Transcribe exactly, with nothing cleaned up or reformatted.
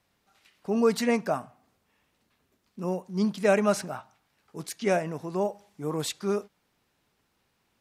今後いちねんかんの任期でありますが、お付き合いのほどよろしく